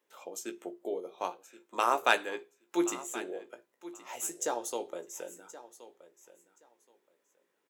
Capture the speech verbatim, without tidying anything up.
口试不过的话，麻烦的不仅是我们，还是教授本身啊。